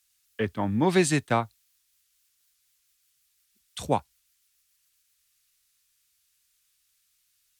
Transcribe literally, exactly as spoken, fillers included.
est en mauvais état. trois.